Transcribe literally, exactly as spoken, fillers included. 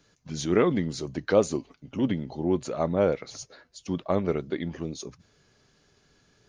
The surroundings of the castle, including Groot Ammers, stood under the influence of